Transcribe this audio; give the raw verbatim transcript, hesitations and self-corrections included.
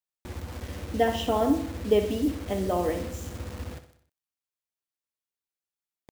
Dashawn Debi and Laurence